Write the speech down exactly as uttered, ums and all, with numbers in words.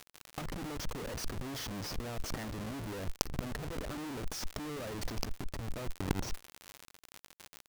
Archaeological excavations throughout Scandinavia have uncovered amulets theorized as depicting Valkyries.